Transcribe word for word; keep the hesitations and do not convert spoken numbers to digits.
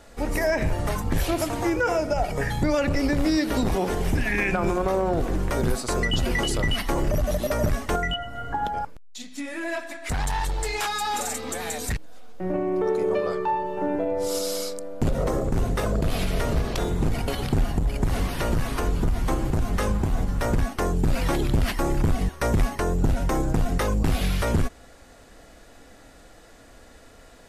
Por quê? Não consegui nada. Meu arco inimigo. Não, não, não, não. Eu vi essa cena antes de passar. Ok, vamos lá.